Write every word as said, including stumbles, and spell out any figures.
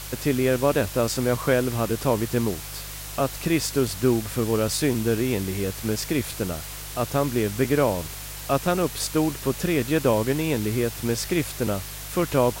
till er var detta som jag själv hade tagit emot, att Kristus dog för våra synder i enlighet med skrifterna, att han blev begravd, att han uppstod på tredje dagen i enlighet med skrifterna, förtag